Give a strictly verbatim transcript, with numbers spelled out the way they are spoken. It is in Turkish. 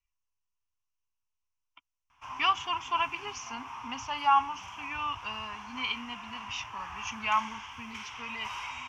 Yok, soru sorabilirsin. Mesela yağmur suyu e, yine elinebilir bir şey olabilir. Çünkü yağmur suyunu hiç böyle